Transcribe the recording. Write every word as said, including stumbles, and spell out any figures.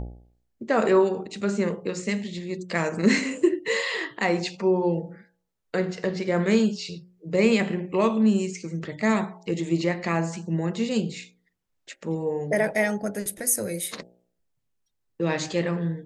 Então, eu, tipo assim, eu sempre divido casa, né? Aí, tipo, ant- antigamente, bem, a prim- logo no início que eu vim pra cá, eu dividi a casa assim, com um monte de gente. Tipo, Era- eram quantas pessoas? eu acho que eram